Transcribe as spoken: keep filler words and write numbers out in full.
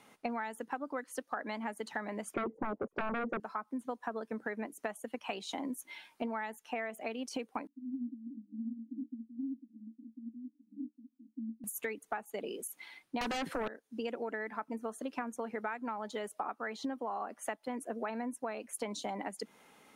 And whereas the Public Works Department has determined the state's met the standards of the Hopkinsville Public Improvement Specifications, and whereas C A R E S eighty-two point streets by cities. Now therefore be it ordered, Hopkinsville City Council hereby acknowledges, by operation of law, acceptance of Wayman's Way extension as